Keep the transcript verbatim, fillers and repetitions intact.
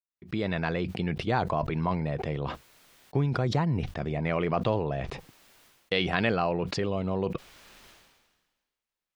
pienenä leikkinyt jääkaapin magneeteilla. Kuinka jännittäviä ne olivat olleet. Ei hänellä ollut silloin ollut